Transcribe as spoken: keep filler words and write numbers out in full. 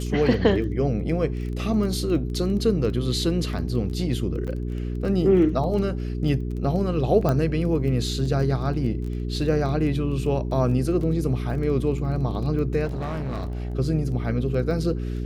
说也没有用，因为他们是真正的就是生产这种技术的人。那你、嗯、然后呢你然后呢老板那边又会给你施加压力施加压力就是说啊，你这个东西怎么还没有做出来，马上就 deadline 了，可是你怎么还没做出来？但是